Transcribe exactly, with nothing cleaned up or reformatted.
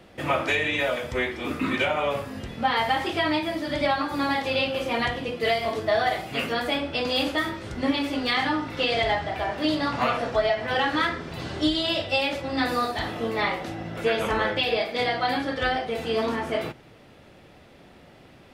¿Qué materia? ¿Es proyecto inspirado? Va, básicamente nosotros llevamos una materia que se llama arquitectura de computadora. Entonces en esta nos enseñaron que era la placa Arduino, cómo se podía programar, y es una nota final de esa materia, de la cual nosotros decidimos hacer